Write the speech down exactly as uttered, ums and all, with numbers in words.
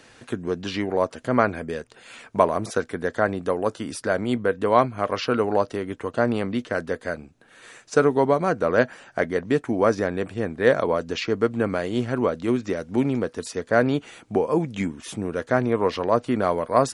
کردووە دژی وڵاتەکەمان هەبێت. بەڵام سەرکردەکانی دەوڵەتی ئیسلامی بەردەوام هەڕەشە لە وڵاتە یەکگرتووەکانی ئەمریکا دەکەن. سەرۆک ئۆباما دەڵێ ئەگەر بێت و وازیان لێ بهێنرێ ئەوە دەشێ ببنەمایی هەروە دێو زیادبوونی مەترسیەکانی بۆ ئەو دی و سنوورەکانی ڕۆژهەڵاتی ناوەڕاست